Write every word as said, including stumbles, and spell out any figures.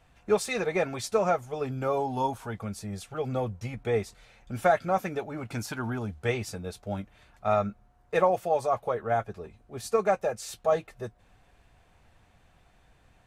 you'll see that, again, we still have really no low frequencies, real no deep bass. In fact, nothing that we would consider really bass in this point. Um, it all falls off quite rapidly. We've still got that spike that